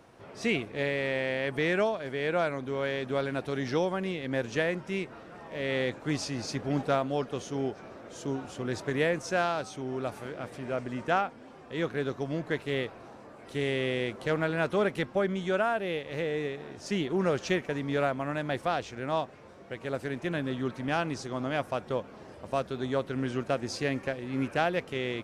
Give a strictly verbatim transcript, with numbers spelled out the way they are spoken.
Sì, è vero, è vero, erano due, due allenatori giovani, emergenti, e qui si, si punta molto su, su, sull'esperienza, sull'affidabilità, e io credo comunque che, che, che è un allenatore che puoi migliorare, eh, sì, uno cerca di migliorare, ma non è mai facile, no? Perché la Fiorentina negli ultimi anni secondo me ha fatto, ha fatto degli ottimi risultati sia in, in Italia che